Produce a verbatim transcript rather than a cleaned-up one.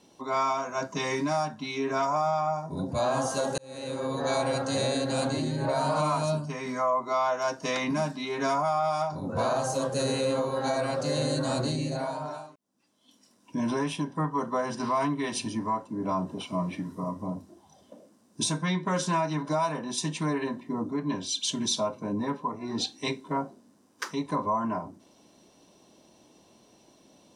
Yogaratena Diraha Upasate Yogaratena Diraha Upasate Yogaratena Diraha Upasate Yogaratena Diraha. Translation purport by His Divine Grace Sri Bhaktivedanta Swami Srila Prabhupada. The Supreme Personality of Godhead is situated in pure goodness, Sudasattva, and therefore He is Eka, Eka Varna.